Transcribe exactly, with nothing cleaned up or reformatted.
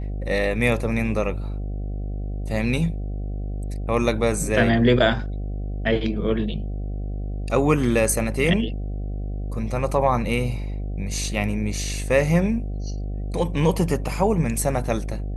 آه مية وتمانين درجة. فاهمني؟ هقول لك بقى ازاي. تمام، ليه بقى؟ ايوه قول لي. اول سنتين يعني. كنت انا طبعا ايه، مش يعني مش فاهم نقطة التحول من سنة تالتة.